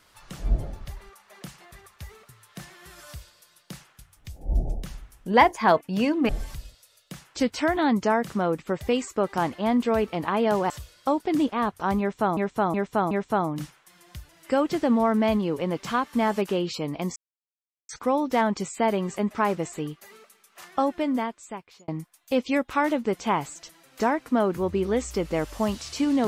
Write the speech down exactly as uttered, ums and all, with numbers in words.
Let's help you make to turn on dark mode for Facebook on Android and iOS. Open the app on your phone, your phone, your phone, your phone. Go to the More menu in the top navigation and scroll down to Settings and Privacy. Open that section. If you're part of the test, dark mode will be listed there. Point two